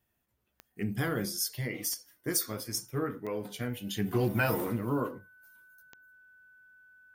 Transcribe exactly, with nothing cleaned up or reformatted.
In Perez's case, this was his third World Championship gold medal in a row.